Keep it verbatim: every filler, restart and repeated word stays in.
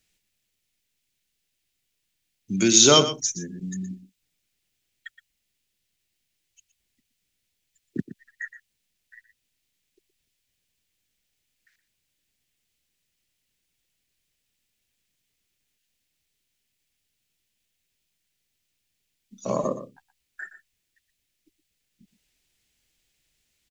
بالظبط. آه.